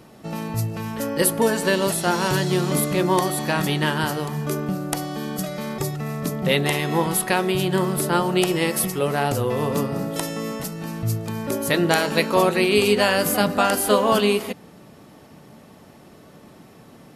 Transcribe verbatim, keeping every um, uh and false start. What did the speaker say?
Después de los años que hemos caminado, tenemos caminos aún inexplorados, sendas recorridas a paso ligero.